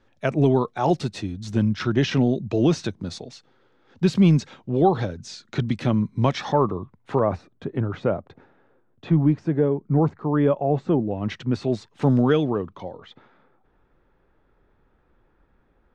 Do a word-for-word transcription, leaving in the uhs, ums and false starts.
at lower altitudes than traditional ballistic missiles. This means warheads could become much harder for us to intercept. Two weeks ago, North Korea also launched missiles from railroad cars.